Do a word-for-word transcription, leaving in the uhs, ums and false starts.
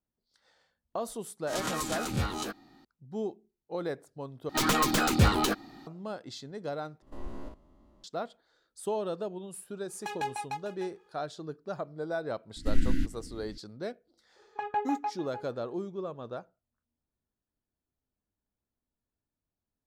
Asus'la M S I bu O L E D monitör kullanma işini garantilemişler. Sonra da bunun süresi konusunda bir karşılıklı hamleler yapmışlar çok kısa süre içinde. üç yıla kadar uygulamada